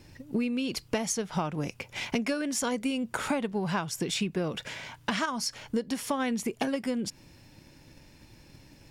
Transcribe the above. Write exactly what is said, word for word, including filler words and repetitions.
We meet Bess of Hardwick and go inside the incredible house that she built, a house that defines the elegance